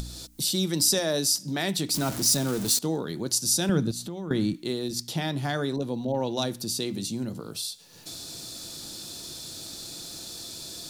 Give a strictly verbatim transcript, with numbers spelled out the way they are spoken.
she even says magic's not the center of the story. What's the center of the story is, can Harry live a moral life to save his universe?